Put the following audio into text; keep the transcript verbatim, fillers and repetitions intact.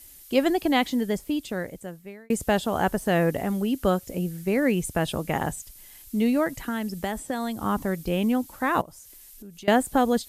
Given the connection to this feature, it's a very special episode, and we booked a very special guest, New York Times bestselling author Daniel Kraus, who just published